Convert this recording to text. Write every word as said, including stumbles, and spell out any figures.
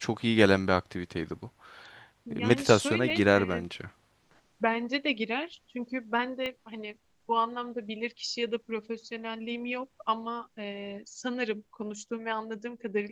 Çok iyi gelen bir aktiviteydi bu. Yani Meditasyona şöyle girer e, bence. bence de girer. Çünkü ben de hani bu anlamda bilirkişi ya da profesyonelliğim yok ama e, sanırım konuştuğum ve anladığım kadarıyla